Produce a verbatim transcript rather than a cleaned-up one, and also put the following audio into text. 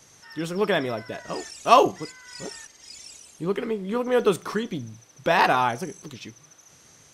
You're just looking at me like that. Oh, oh, what? What? You looking at me? You looking at me with those creepy bad eyes? Look at, look at you.